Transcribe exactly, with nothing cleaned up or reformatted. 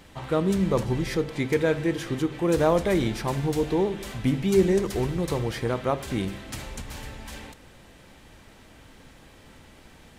Upcoming বা ভবিষ্যৎ ক্রিকেটারদের সুযোগ করে দেওয়াটাই সম্ভবত বিপিএলের অন্যতম সেরা প্রাপ্তি।